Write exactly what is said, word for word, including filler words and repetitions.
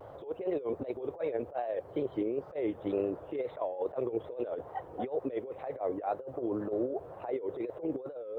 昨天这个美国的官员在进行背景介绍当中说呢，由美国财长亚德布卢，还有这个中国的